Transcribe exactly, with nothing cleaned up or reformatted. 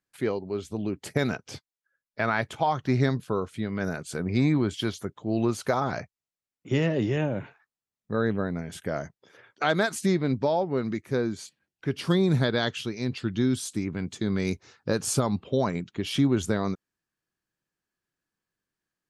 Field was the lieutenant. And I talked to him for a few minutes, and he was just the coolest guy. Yeah, yeah. Very, very nice guy. I met Stephen Baldwin because Katrine had actually introduced Stephen to me at some point, because she was there on the